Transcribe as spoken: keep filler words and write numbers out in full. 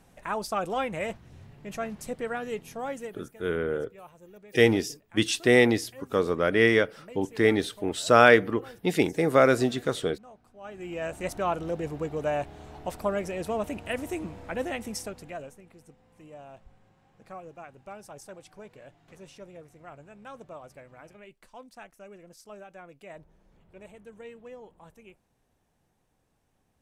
outside line here and try and tip it around. It tries it. Uh, tênis, beach tênis por causa da areia, ou tênis com saibro, enfim, tem várias indicações. The, uh, the S B R had a little bit of a wiggle there off corner exit as well. I think everything, I don't think anything's stuck together. I think because the the, uh, the car at the back, the bounce side is so much quicker, it's just shoving everything around. And then now the boat is going around. It's going to make contact though. They're going to slow that down again. Going to hit the rear wheel. I think it